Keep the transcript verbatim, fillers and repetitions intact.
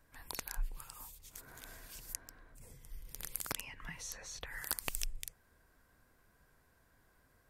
And that will, me and my sister